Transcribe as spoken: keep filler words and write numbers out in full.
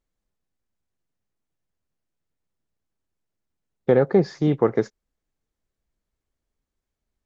Creo que sí, porque es,